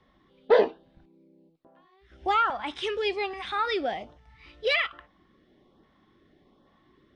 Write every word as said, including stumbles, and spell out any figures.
Wow, I can't believe we're in Hollywood. Yeah!